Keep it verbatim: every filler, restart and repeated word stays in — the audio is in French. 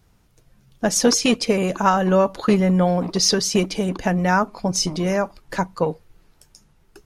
La société a alors pris le nom de Société Pernod Considère Cacao.